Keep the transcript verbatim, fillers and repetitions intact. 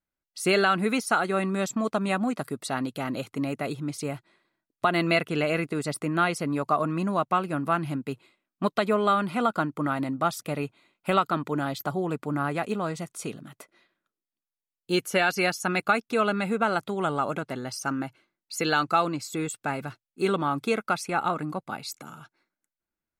Siellä on hyvissä ajoin myös muutamia muita kypsään ikään ehtineitä ihmisiä. Panen merkille erityisesti naisen, joka on minua paljon vanhempi, mutta jolla on helakanpunainen baskeri, helakanpunaista huulipunaa ja iloiset silmät. Itse asiassa me kaikki olemme hyvällä tuulella odotellessamme, sillä on kaunis syyspäivä, ilma on kirkas ja aurinko paistaa.